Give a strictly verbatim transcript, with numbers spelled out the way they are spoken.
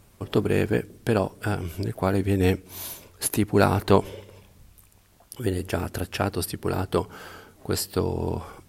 molto breve, però eh, nel quale viene stipulato, viene già tracciato, stipulato questo